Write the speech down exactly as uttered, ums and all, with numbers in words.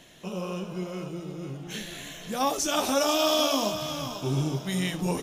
يا زهراء قومي